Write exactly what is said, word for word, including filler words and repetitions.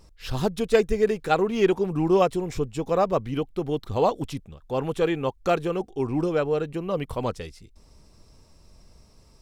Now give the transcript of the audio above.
সাহায্য চাইতে গেলেই কারুরই এরকম রূঢ় আচরণ সহ্য করা বা বিরক্ত বোধ হওয়া উচিত নয়। কর্মচারীর ন্যক্কারজনক ও রূঢ় ব্যবহারের জন্য আমি ক্ষমা চাইছি।